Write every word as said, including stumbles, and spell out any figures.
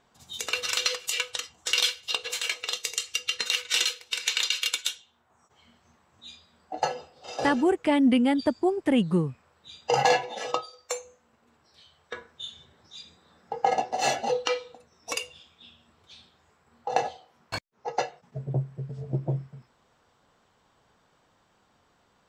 Taburkan dengan tepung terigu.